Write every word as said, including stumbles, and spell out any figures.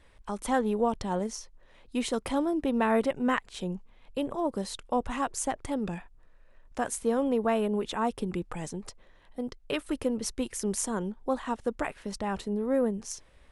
I'll tell you what, Alice. You shall come and be married at Matching in August or perhaps September. That's the only way in which I can be present, and if we can bespeak some sun, we'll have the breakfast out in the ruins.